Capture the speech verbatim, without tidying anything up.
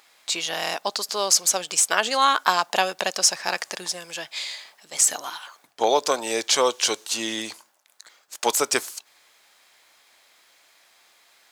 Čiže o toto som sa vždy snažila a práve preto sa charakterizujem, že veselá. Bolo to niečo, čo ti v podstate v